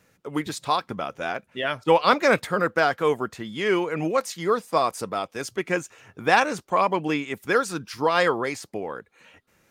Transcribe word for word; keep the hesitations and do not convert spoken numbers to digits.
We just talked about that. Yeah. So I'm going to turn it back over to you. And what's your thoughts about this? Because that is probably, if there's a dry erase board,